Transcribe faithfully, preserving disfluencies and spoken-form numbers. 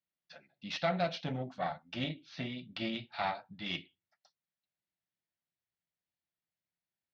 Die Standardstimmung war G, C, G, H, D.